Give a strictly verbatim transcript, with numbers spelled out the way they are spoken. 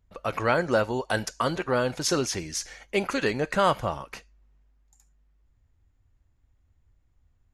are ground level and underground facilities, including a car park.